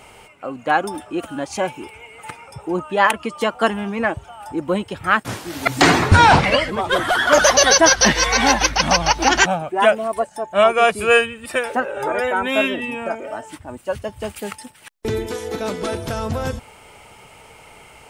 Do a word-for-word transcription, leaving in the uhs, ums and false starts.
और दारू एक नशा है। वो प्यार के चक्कर में ना ये बहन के हाथ प्यार मोहब्बत सब चल चल चल चल।